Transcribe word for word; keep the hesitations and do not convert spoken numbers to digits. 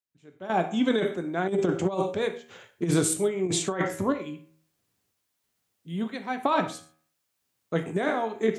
at bat, even if the ninth or twelfth pitch is a swinging strike three, you get high fives. Like now, it's